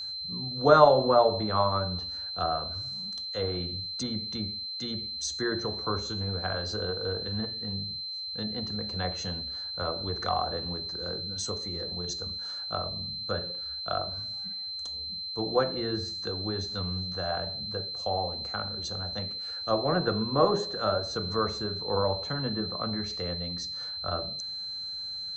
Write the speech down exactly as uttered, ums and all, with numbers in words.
well, well beyond uh, a deep, deep, deep spiritual person who has a, a, an, an, an intimate connection uh, with God and with uh, Sophia and wisdom. Um, but uh, but what is the wisdom that that Paul encounters? And I think uh, one of the most uh, subversive or alternative understandings uh,